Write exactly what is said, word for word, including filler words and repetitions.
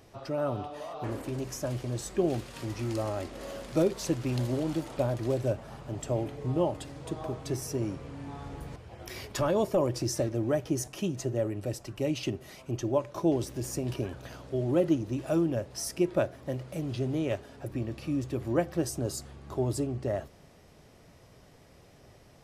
drowned when the Phoenix sank in a storm in July. Boats had been warned of bad weather and told not to put to sea. Thai authorities say the wreck is key to their investigation into what caused the sinking. Already, the owner, skipper and engineer have been accused of recklessness causing death.